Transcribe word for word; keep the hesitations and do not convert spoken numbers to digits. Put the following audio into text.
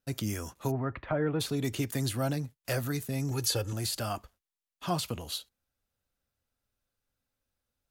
like you, who work tirelessly to keep things running, everything would suddenly stop. Hospitals,